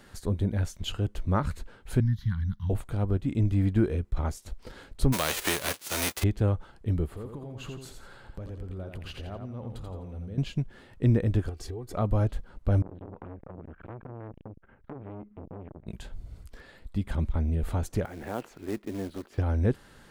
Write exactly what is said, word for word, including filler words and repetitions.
und den ersten Schritt macht, findet ihr eine Aufgabe, die individuell passt. Zum Beispiel als Sanitäter im Bevölkerungsschutz, bei der Begleitung sterbender und trauernder Menschen, in der Integrationsarbeit, beim Die Kampagne Fasst dir ein Herz lädt in den sozialen Netzen